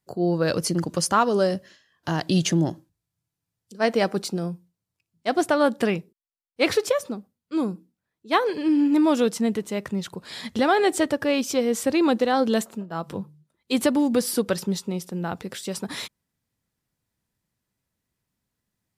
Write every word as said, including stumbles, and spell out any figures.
яку ви оцінку поставили і чому? Давайте я почну. Я поставила три. Якщо чесно, ну, я не можу оцінити це як книжку. Для мене це такий сирий матеріал для стендапу. І це був би суперсмішний стендап, якщо чесно.